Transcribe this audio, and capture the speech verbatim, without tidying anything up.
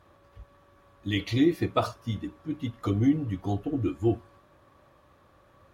Les Clées fait partie des Petites Communes du canton de Vaud.